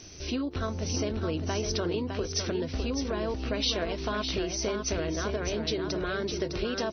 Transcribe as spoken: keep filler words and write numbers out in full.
Fuel pump assembly based on inputs from the fuel rail pressure F R P sensor and other engine demands. The P